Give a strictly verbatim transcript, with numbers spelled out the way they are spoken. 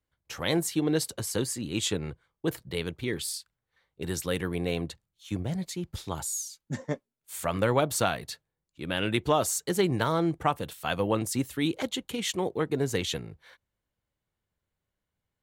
Transhumanist Association with David Pierce. It is later renamed Humanity Plus. From their website, Humanity Plus is a non-profit five oh one c three educational organization